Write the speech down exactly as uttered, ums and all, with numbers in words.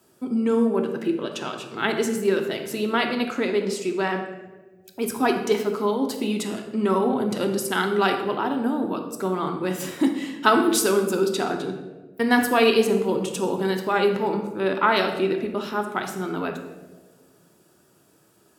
know what other people are charging, right? This is the other thing. So you might be in a creative industry where it's quite difficult for you to know and to understand, like, well, I don't know what's going on with how much so-and-so is charging. And that's why it is important to talk, and that's why it's important for, I argue, that people have prices on their website.